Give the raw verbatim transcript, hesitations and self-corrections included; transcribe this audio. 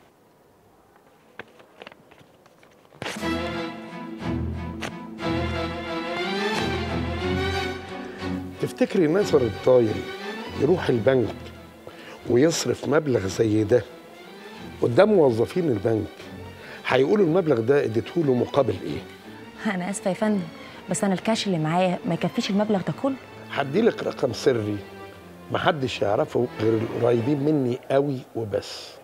تفتكري ناصر الطايل يروح البنك ويصرف مبلغ زي ده قدام موظفين البنك هيقولوا المبلغ ده اديتهوله مقابل ايه؟ انا اسفه يا فندم، بس انا الكاش اللي معايا ما يكفيش المبلغ ده كله. هديلك رقم سري محدش يعرفه غير القريبين مني قوي وبس.